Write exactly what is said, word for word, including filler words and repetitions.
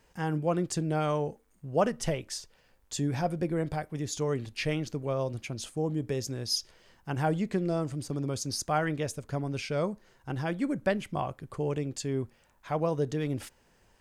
and wanting to know what it takes to have a bigger impact with your story and to change the world and transform your business, and how you can learn from some of the most inspiring guests that have come on the show and how you would benchmark according to how well they're doing. In